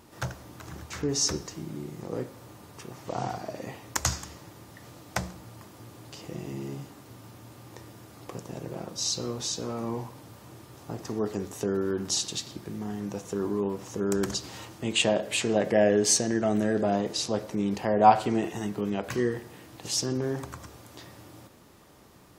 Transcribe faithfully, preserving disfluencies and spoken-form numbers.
Electricity, electrify. Okay. Put that about so-so. I like to work in thirds. Just keep in mind the third rule of thirds. Make sure that guy is centered on there by selecting the entire document and then going up here to center.